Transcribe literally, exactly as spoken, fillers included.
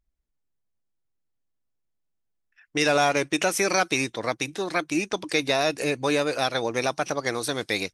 Mira, la arepita así rapidito, rapidito, rapidito, porque ya eh, voy a, a revolver la pasta para que no se me pegue.